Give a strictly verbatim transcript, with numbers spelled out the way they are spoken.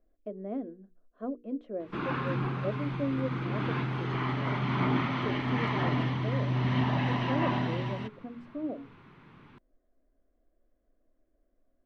And then, how interesting was everything was happening to him, to see how it's there, to tell it to when he comes home.